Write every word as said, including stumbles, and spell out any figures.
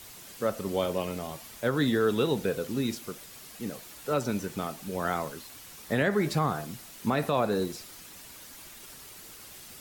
Breath of the Wild on and off. Every year, a little bit, at least, for, you know, dozens, if not more hours. And every time, my thought is,